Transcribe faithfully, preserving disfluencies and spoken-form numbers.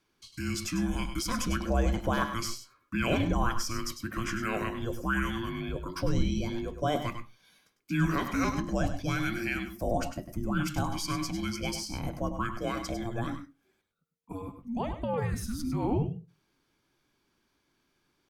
is to uh, essentially create blackness beyond the dark sense, because you now have more freedom and more control and your planet. Do you have to have the plan in hand first before you start to send some of these less uh, great planets on their way? Uh, my bias is no.